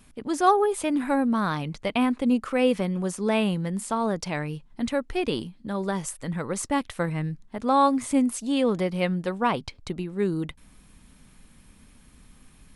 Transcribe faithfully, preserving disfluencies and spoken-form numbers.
It was always in her mind that Anthony Craven was lame and solitary, and her pity, no less than her respect for him, had long since yielded him the right to be rude.